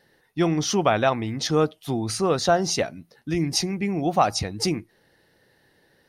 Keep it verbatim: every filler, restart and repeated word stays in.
用数百辆民车阻塞山险，令清兵无法前进。